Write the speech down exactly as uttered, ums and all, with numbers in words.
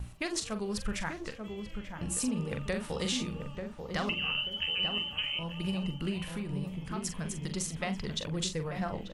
Here the struggle was protracted, and seemingly a doleful issue, delicate, while beginning to bleed freely in consequence of the disadvantage at which they were held.